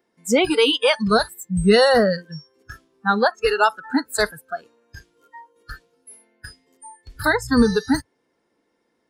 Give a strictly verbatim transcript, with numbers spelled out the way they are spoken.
Diggity, it looks good. Now let's get it off the print surface plate. First, remove the print